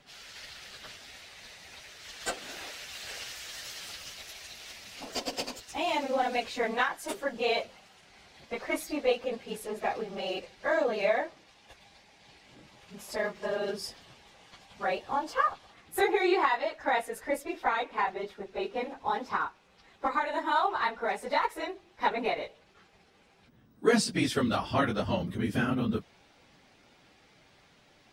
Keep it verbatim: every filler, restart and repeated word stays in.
And we want to make sure not to forget the crispy bacon pieces that we made earlier, and serve those right on top. So here you have it, Caressa's crispy fried cabbage with bacon on top. For Heart of the Home, I'm Caressa Jackson. Come and get it. Recipes from the Heart of the Home can be found on the